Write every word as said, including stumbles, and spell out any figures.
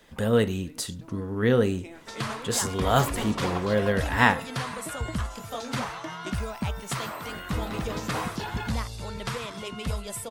ability to really just love people where they're at.